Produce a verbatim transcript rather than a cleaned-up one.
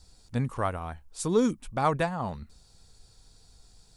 Then cried I, Salute! Bow down!